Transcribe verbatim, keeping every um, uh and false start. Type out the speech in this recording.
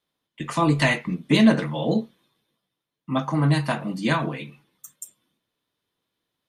De kwaliteiten binne der wol, mar komme net ta ûntjouwing.